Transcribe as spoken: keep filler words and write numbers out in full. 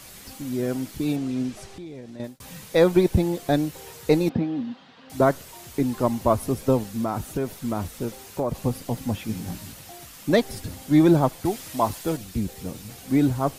C M, K means K N N, everything and anything that encompasses the massive, massive corpus of machine learning. Next, we will have to master deep learning. We'll have